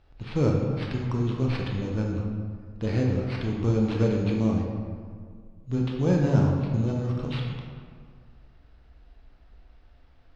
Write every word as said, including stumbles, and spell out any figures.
The fur still grows russet in November, the heather still burns red in July. But where now is the murmur of concert?